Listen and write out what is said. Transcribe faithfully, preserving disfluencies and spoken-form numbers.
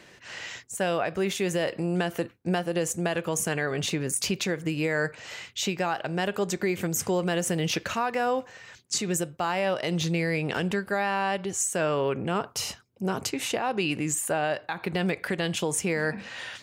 So I believe she was at Method, Methodist Medical Center when she was Teacher of the Year. She got a medical degree from School of Medicine in Chicago. She was a bioengineering undergrad, so not not too shabby, these uh, academic credentials here.